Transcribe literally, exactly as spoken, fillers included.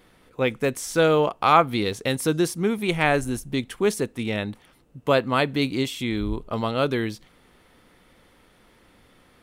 Like, that's so obvious. And so this movie has this big twist at the end, but my big issue, among others,